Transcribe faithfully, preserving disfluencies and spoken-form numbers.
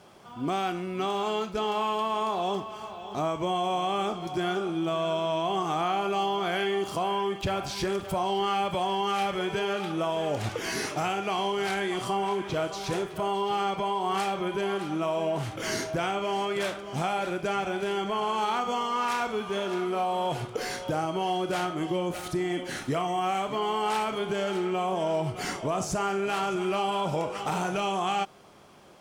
من نادا ابا عبدالله الا ای خاکت شفا ابا عبدالله الا ای خاکت شفا ابا عبدالله دوای هر درد ما ابا عبدالله دمادم گفتیم یا ابا عبدالله و صلی الله علی